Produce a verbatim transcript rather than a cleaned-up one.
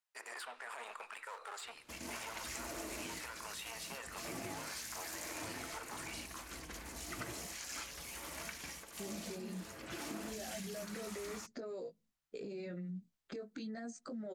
Es un tema bien complicado, pero sí, diríamos que la experiencia de la conciencia es lo que queda después de que muere el cuerpo físico. Okay. Y hablando de esto, eh, ¿qué opinas como